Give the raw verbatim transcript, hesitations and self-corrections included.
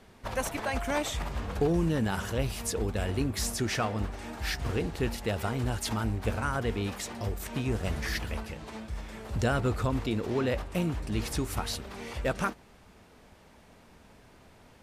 Das gibt einen Crash. Ohne nach rechts oder links zu schauen, sprintet der Weihnachtsmann geradewegs auf die Rennstrecke. Da bekommt ihn Ole endlich zu fassen. Er packt